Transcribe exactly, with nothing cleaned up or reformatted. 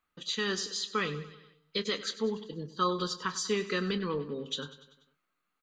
Of Churrs Spring, it exported and sold as Tasuga mineral water.